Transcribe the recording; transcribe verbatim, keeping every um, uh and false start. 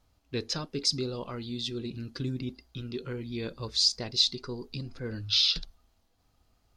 The topics below are usually included in the area of statistical inference.